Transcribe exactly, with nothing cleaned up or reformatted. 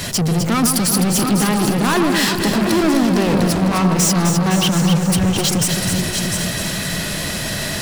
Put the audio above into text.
дев'ятнадцятого століття і далі, і далі, то культура завжди розвивалася в межах демократичних